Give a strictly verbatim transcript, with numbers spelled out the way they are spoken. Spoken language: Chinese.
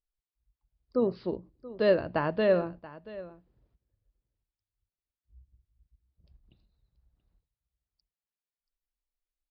杜甫。对了，答对了。答对了。